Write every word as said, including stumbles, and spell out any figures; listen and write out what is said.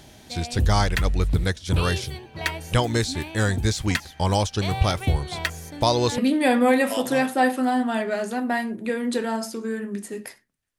to, to guide and uplift the next generation. Don't miss it, airing this week on all streaming platforms. Follow us. Bilmiyorum, öyle fotoğraflar falan var bazen. Ben görünce rahatsız oluyorum bir tık.